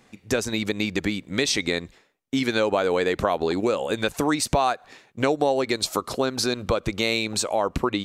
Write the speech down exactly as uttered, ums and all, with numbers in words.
doesn't even need to beat Michigan, even though, by the way, they probably will. In the three spot, no mulligans for Clemson, but the games are pretty